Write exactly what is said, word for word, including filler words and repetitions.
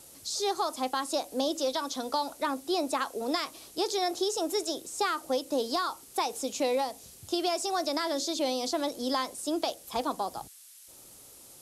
事后才发现没结账成功，让店家无奈，也只能提醒自己下回得要再次确认。T V B S 新闻简大城施学员、严胜文、宜兰、新北采访报道。